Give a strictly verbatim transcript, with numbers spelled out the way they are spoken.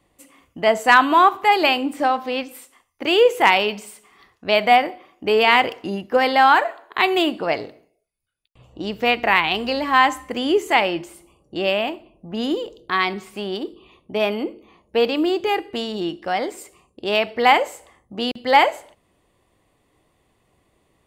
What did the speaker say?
the sum of the lengths of its three sides, whether they are equal or unequal. If a triangle has three sides, A, B and C, then perimeter P equals A plus B plus